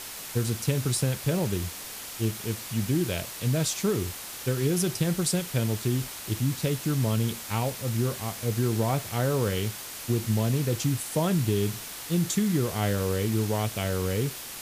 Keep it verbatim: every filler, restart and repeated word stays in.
there's a ten percent penalty if, if you do that. And that's true. There is a ten percent penalty if you take your money out of your of your Roth I R A with money that you funded into your I R A, your Roth I R A,